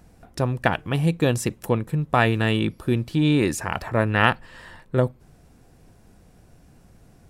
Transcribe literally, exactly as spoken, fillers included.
จำกัดไม่ให้เกินสิบคนขึ้นไปในพื้นที่สาธารณะแล้ว